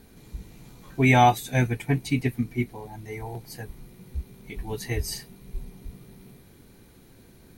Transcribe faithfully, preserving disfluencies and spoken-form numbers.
We asked over twenty different people and they all said it was his.